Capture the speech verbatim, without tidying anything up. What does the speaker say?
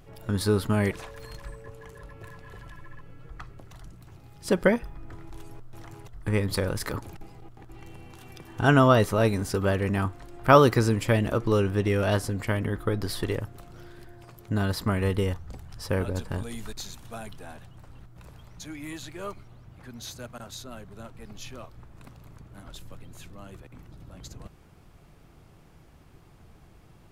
I'm so smart. What's up, bro? Okay, I'm sorry, let's go. I don't know why it's lagging so bad right now. Probably because I'm trying to upload a video as I'm trying to record this video. Not a smart idea. Sorry about that. Believe this is Baghdad. Two years ago, you couldn't step outside without getting shot. Now it's fucking thriving, thanks to us.